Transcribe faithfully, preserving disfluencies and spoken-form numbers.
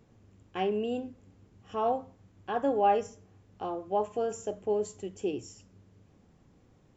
I mean how otherwise are waffles supposed to taste